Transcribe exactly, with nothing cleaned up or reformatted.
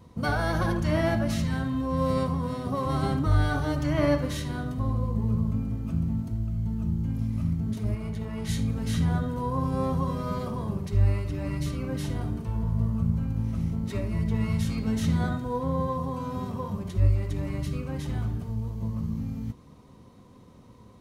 Mahadeva Shambho, Mahadeva Shambho, Jaya Jaya Shiva Shambho, Jaya Jaya Shiva Shambho, Jaya Jaya Shiva Shambho, Jaya Jaya Shiva Shambho.